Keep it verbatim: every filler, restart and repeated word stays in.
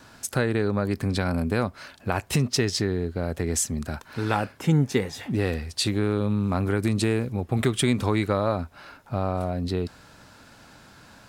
스타일의 음악이 등장하는데요. 라틴 재즈가 되겠습니다. 라틴 재즈. 예, 지금 안 그래도 이제 뭐 본격적인 더위가 아, 이제